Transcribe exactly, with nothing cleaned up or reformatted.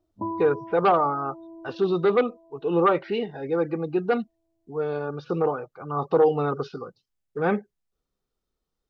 ممكن تتابع اسوس ديفل وتقول له رايك فيه، هيعجبك جامد جدا. ومستني رايك، انا هضطر اقوم انا بس دلوقتي. تمام.